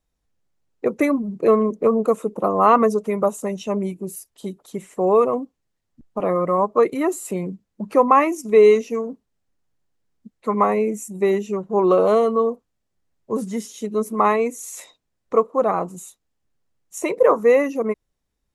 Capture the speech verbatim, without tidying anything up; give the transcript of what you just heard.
Eu tenho, eu, eu nunca fui para lá, mas eu tenho bastante amigos que, que foram para a Europa. E assim, o que eu mais vejo, o que eu mais vejo rolando, os destinos mais procurados. Sempre eu vejo,